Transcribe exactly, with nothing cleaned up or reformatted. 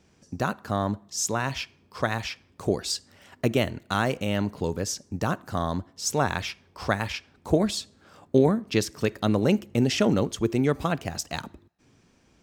dot com slash crash course. Again, I am Clovis dot com slash crash course, or just click on the link in the show notes within your podcast app.